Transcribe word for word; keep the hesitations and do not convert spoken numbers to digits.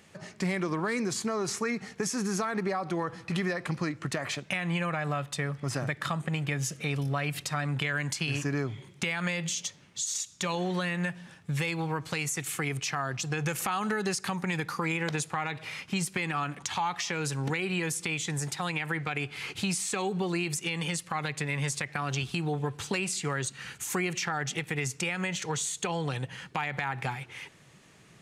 to handle the rain, the snow, the sleet. This is designed to be outdoor to give you that complete protection. And you know what I love too? What's that? The company gives a lifetime guarantee. Yes, they do. Damaged, stolen, they will replace it free of charge. The, the founder of this company, the creator of this product, he's been on talk shows and radio stations and telling everybody he so believes in his product and in his technology, he will replace yours free of charge if it is damaged or stolen by a bad guy.